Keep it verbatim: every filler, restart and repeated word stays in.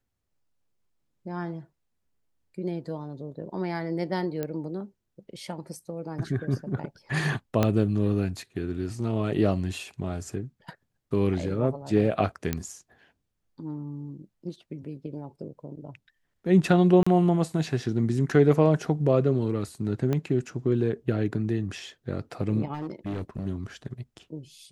Yani Güneydoğu Anadolu diyorum. Ama yani neden diyorum bunu? Şam fıstığı oradan çıkıyorsa belki. Badem de oradan çıkıyor diyorsun ama yanlış maalesef. Doğru cevap Eyvahlar C. ya. Akdeniz. Hmm, hiçbir bilgim yoktu bu konuda. Ben İç Anadolu'nun olmamasına şaşırdım. Bizim köyde falan çok badem olur aslında. Demek ki çok öyle yaygın değilmiş. Veya tarım Yani yapılmıyormuş demek ki.